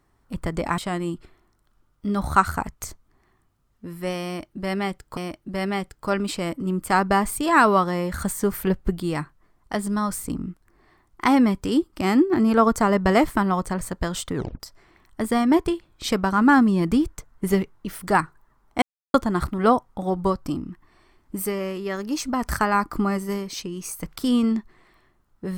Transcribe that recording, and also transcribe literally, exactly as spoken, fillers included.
את הדעה שאני נוכחת. ובאמת, באמת, כל מי שנמצא בעשייה הוא הרי חשוף לפגיעה. אז מה עושים? האמת היא, כן, אני לא רוצה לבלף, אני לא רוצה לספר שטויות. אז האמת היא שברמה המיידית זה יפגע. אין זאת, אנחנו לא רובוטים. זה ירגיש בהתחלה כמו איזה שהיא סכין,